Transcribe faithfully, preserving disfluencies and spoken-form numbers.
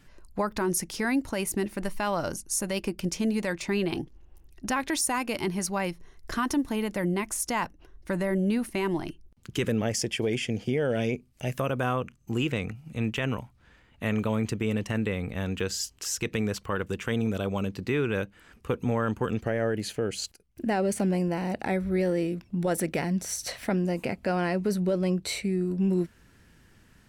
worked on securing placement for the fellows so they could continue their training. Doctor Saget and his wife contemplated their next step for their new family. Given my situation here, I, I thought about leaving in general and going to be an attending and just skipping this part of the training that I wanted to do to put more important priorities first. That was something that I really was against from the get-go, and I was willing to move.